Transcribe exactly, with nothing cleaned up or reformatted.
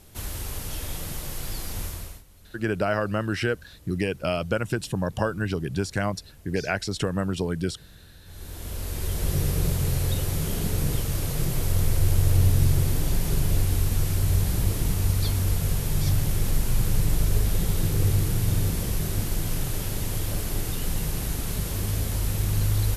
Get a Die Hard membership. You'll get uh, benefits from our partners. You'll get discounts. You'll get access to our members only disc.